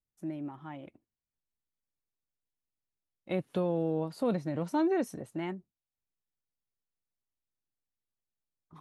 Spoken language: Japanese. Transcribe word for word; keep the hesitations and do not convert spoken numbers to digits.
ですね、今。はい。えっと、そうですね、ロサンゼルスですね。